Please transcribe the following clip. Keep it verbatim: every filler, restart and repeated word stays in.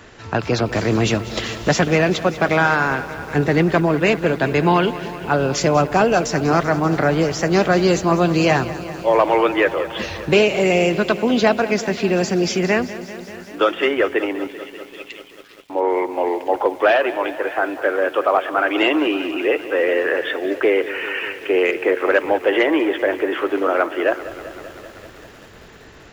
el que és el carrer Major. De Cervera ens pot parlar, entenem que molt bé, però també molt, el seu alcalde, el senyor Ramon Rollés. Senyor Rollés, molt bon dia. Hola, molt bon dia a tots. Bé, eh, tot a punt ja per aquesta Fira de Sant Isidre? Doncs sí, ja ho tenim molt, molt, molt complet i molt interessant per tota la setmana vinent i, i bé, eh, segur que, que, que rebrem molta gent i esperem que disfrutin d'una gran fira.